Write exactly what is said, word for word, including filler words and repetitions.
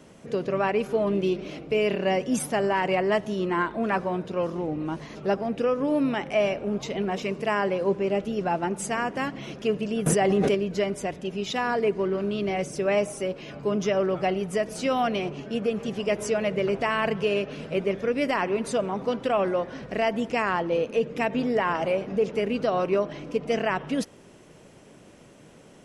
Trovare i fondi per installare a Latina una control room. La control room è un, una centrale operativa avanzata che utilizza l'intelligenza artificiale, colonnine S O S con geolocalizzazione, identificazione delle targhe e del proprietario, insomma un controllo radicale e capillare del territorio che terrà più